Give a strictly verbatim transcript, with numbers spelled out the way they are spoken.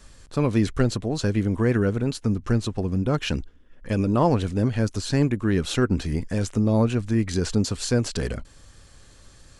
Some of these principles have even greater evidence than the principle of induction, and the knowledge of them has the same degree of certainty as the knowledge of the existence of sense data.